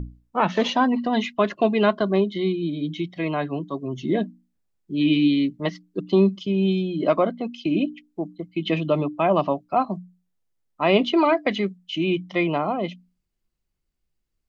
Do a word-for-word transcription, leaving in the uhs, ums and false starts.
Ah, fechado. Então a gente pode combinar também de, de treinar junto algum dia. E, mas eu tenho que. Agora eu tenho que ir, tipo, porque eu fiquei de ajudar meu pai a lavar o carro. Aí a gente marca de, de treinar.